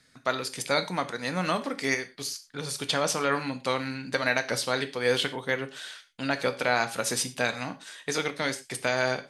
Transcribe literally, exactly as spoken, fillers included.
Para los que estaban como aprendiendo, ¿no? Porque pues los escuchabas hablar un montón de manera casual y podías recoger una que otra frasecita, ¿no? Eso creo que, es- que está